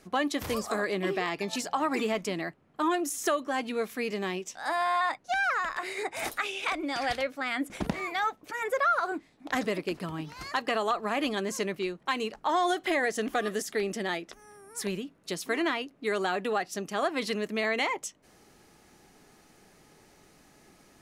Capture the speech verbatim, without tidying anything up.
a bunch of things for her in her bag, and she's already had dinner. Oh, I'm so glad you were free tonight. Uh, yeah. I had no other plans. No plans at all. I better get going. I've got a lot riding on this interview. I need all of Paris in front of the screen tonight. Sweetie, just for tonight, you're allowed to watch some television with Marinette.